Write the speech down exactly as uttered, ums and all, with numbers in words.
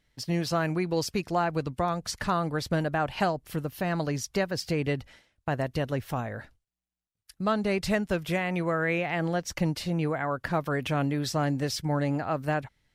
Newsline, we will speak live with the Bronx congressman about help for the families devastated by that deadly fire. Monday, tenth of January, and let's continue our coverage on Newsline this morning of that